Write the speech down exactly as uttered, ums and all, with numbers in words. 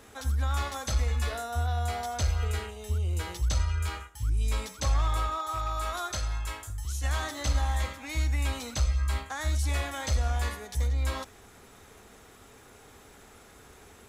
As long as they got me, keep on shining light within. I share my joys with anyone.